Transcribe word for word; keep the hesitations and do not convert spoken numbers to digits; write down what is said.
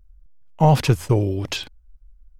afterthought,